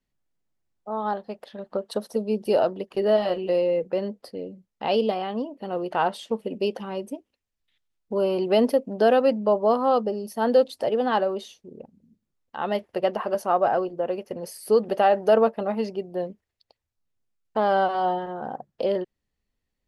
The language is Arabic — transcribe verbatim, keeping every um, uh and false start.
اه، على فكرة كنت شفت فيديو قبل كده لبنت عيلة، يعني كانوا بيتعشوا في البيت عادي، والبنت ضربت باباها بالساندوتش تقريبا على وشه يعني. عملت بجد حاجة صعبة قوي لدرجة ان الصوت بتاع الضربة كان وحش جدا. ف